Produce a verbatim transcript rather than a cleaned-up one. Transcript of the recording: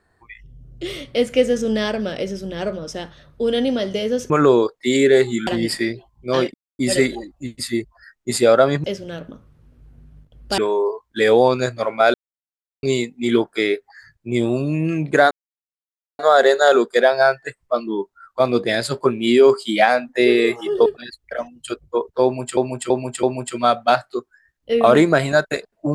Es que eso es un arma, eso es un arma. O sea, un animal de esos, Como los tigres y, para y mí, sí, no, a y, mí y me sí, parece, y sí, y si ahora mismo es un arma. los leones normales, ni, ni lo que, ni un grano de arena de lo que eran antes cuando, cuando tenían esos colmillos gigantes y todo eso, era mucho, todo, todo mucho, mucho, mucho, mucho más vasto. Ahora Ex- imagínate un